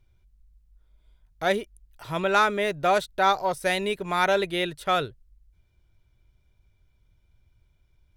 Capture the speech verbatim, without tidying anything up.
एहि हमलामे दसटा असैनिक मारल गेल छल।